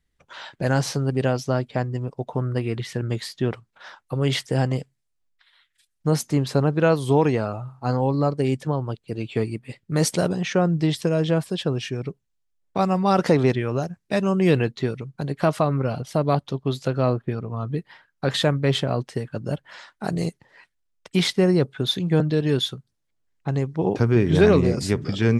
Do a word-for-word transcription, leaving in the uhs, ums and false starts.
Ben aslında biraz daha kendimi o konuda geliştirmek istiyorum. Ama işte hani nasıl diyeyim sana, biraz zor ya. Hani oralarda eğitim almak gerekiyor gibi. Mesela ben şu an dijital ajansta çalışıyorum. Bana marka veriyorlar. Ben onu yönetiyorum. Hani kafam rahat. Sabah dokuzda kalkıyorum abi. Akşam beşe altıya kadar. Hani işleri yapıyorsun, gönderiyorsun. Hani bu Tabii güzel oluyor yani aslında. yapacağın